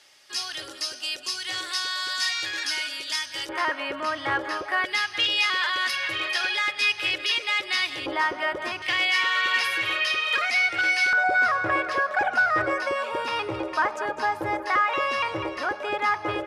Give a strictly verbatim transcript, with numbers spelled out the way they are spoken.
मोला भूखा न पियास तोला देखे बिना नहीं लागत है कयास तोरे मनवा में ठोकर मार दे पाछू पछताए धोती रात